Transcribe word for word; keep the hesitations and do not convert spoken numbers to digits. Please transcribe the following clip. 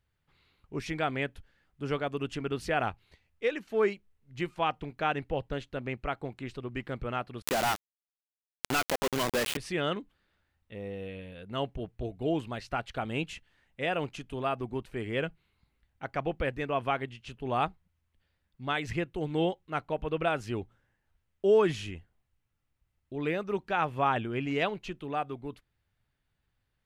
o xingamento do jogador do time do Ceará. Ele foi, de fato, um cara importante também para a conquista do bicampeonato do Ceará na Copa do Nordeste esse ano, é, não por, por gols, mas taticamente. Era um titular do Guto Ferreira, acabou perdendo a vaga de titular, mas retornou na Copa do Brasil. Hoje, o Leandro Carvalho, ele é um titular do Guto